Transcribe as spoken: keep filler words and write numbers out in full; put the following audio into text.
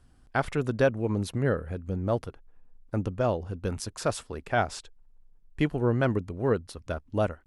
After the dead woman's mirror had been melted, and the bell had been successfully cast, people remembered the words of that letter.